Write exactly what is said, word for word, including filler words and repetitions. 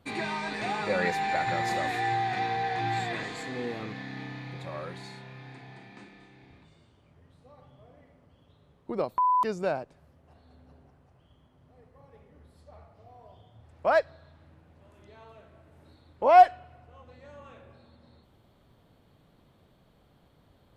various background stuff. Guitars. Who the f is that? What? What?